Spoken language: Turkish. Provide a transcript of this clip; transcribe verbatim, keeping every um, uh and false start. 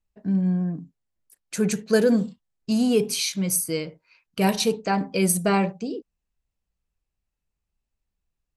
çocukların iyi yetişmesi gerçekten ezber değil,